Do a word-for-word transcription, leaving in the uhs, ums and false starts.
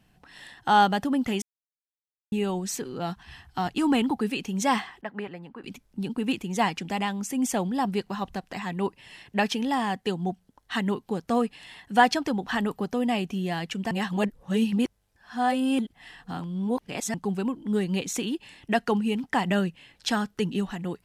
À, và Thu Minh thấy nhiều sự uh, yêu mến của quý vị thính giả, đặc biệt là những quý vị những quý vị thính giả chúng ta đang sinh sống, làm việc và học tập tại Hà Nội. Đó chính là tiểu mục Hà Nội của tôi. Và trong tiểu mục Hà Nội của tôi này thì uh, chúng ta nghe Nguồn Huy Mít hay uh, ngốc ghé cùng với một người nghệ sĩ đã cống hiến cả đời cho tình yêu Hà Nội.